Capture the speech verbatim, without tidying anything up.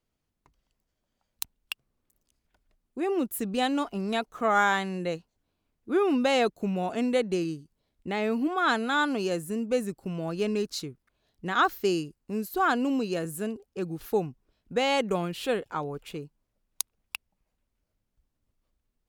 Wimu tsebea no nyɛ koraa ndɛ. Wimu bɛyɛ kumɔɔ ndɛ da yi, na ahum a n'ano yɛ dzen bedzi kumɔɔyɛ no ekyir. Na afei nsu a no mu yɛ dzen egu fam bɛyɛ dɔnhwer awɔtwe.